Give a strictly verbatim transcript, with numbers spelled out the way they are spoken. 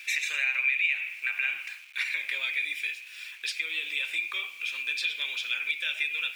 ¿Es eso de aromería? ¿Una planta? ¿Qué va? ¿Qué dices? Es que hoy, el día cinco, los ondenses vamos a la ermita haciendo una